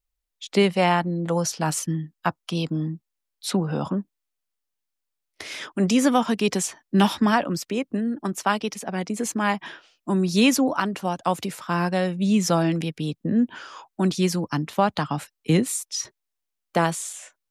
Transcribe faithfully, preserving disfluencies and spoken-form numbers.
Still werden, loslassen, abgeben, zuhören. Und diese Woche geht es nochmal ums Beten. Und zwar geht es aber dieses Mal um Jesu Antwort auf die Frage, wie sollen wir beten? Und Jesu Antwort darauf ist, dass